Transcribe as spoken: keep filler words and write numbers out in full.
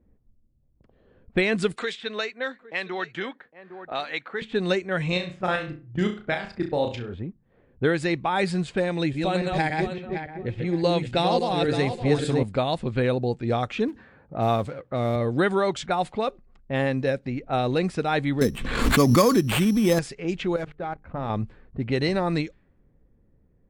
Fans of Christian Laettner and or Duke, uh, a Christian Laettner hand-signed Duke basketball jersey. There is a Bison's Family Fun package. If you love golf, there is a foursome of golf available at the auction. Uh, uh, River Oaks Golf Club and at the uh, links at Ivy Ridge. So go to G B S H O F dot com to get in on the